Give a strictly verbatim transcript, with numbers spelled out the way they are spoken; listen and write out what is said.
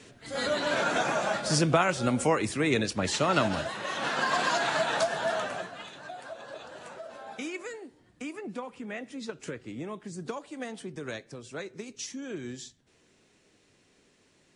This is embarrassing. I'm forty-three and it's my son I'm with. Even, even documentaries are tricky, you know, because the documentary directors, right, they choose